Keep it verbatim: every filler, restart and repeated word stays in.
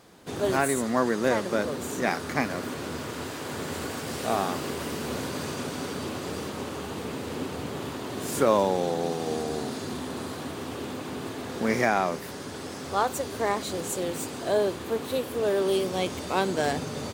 But not even where we live, but close. Yeah, kind of. Uh, so we have lots of crashes. There's uh, particularly like on the